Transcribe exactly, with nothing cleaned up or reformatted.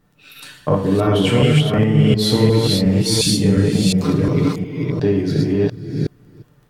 of last dream, so we can see everything clearly. What day is it?